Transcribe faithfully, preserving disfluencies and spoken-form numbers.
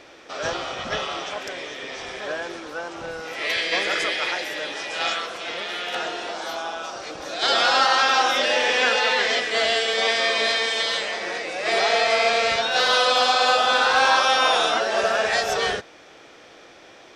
Then, then, then, uh, that's up the height of them.